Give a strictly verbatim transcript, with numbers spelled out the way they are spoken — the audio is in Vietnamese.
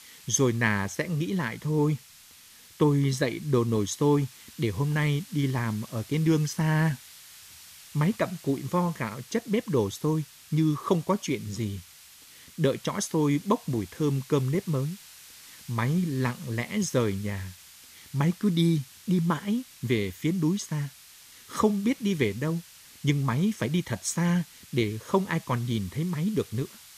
rồi nà sẽ nghĩ lại thôi. Tôi dậy đồ nồi sôi để hôm nay đi làm ở cái nương xa. Máy cặm cụi vo gạo chất bếp đổ sôi như không có chuyện gì. Đợi chõ sôi bốc mùi thơm cơm nếp mới. Máy lặng lẽ rời nhà. Máy cứ đi, đi mãi về phía núi xa. Không biết đi về đâu, nhưng máy phải đi thật xa để không ai còn nhìn thấy máy được nữa.